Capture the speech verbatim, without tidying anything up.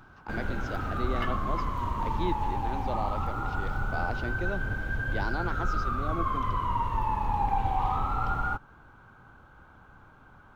اماكن ساحليه هنا في مصر، اكيد ان انزل على شرم الشيخ. فعشان كده يعني انا حاسس ان هي ممكن